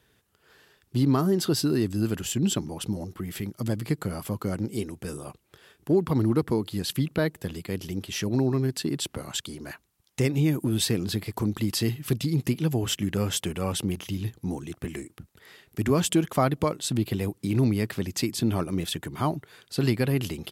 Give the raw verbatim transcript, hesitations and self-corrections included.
Vi er meget interesserede i at vide, hvad du synes om vores morgenbriefing, og hvad vi kan gøre for at gøre den endnu bedre. Brug et par minutter på at give os feedback. Der ligger et link i shownoterne til et spørgeskema. Den her udsendelse kan kun blive til, fordi en del af vores lyttere støtter os med et lille månedligt beløb. Vil du også støtte Kvartibold, så vi kan lave endnu mere kvalitetsindhold om F C København, så ligger der et link